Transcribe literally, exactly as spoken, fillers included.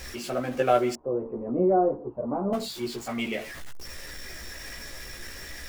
y solamente la ha visto de que mi amiga, y sus hermanos y su familia.